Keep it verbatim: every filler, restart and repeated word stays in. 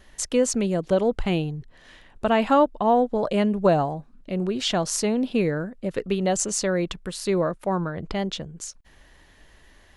This gives me a little pain, but I hope all will end well, and we shall soon hear if it be necessary to pursue our former intentions.